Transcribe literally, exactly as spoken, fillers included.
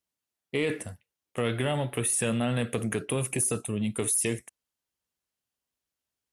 Это — программа профессиональной подготовки сотрудников всех